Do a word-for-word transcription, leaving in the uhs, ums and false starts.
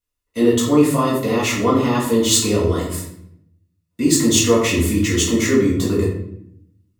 and a twenty-five to one half inch scale length. These construction features contribute to the